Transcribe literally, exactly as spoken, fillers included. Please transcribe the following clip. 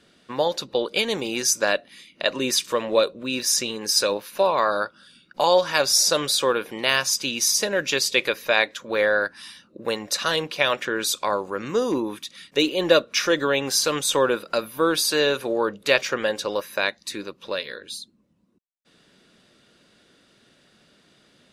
multiple enemies that, at least from what we've seen so far, all have some sort of nasty synergistic effect where when time counters are removed, they end up triggering some sort of aversive or detrimental effect to the players.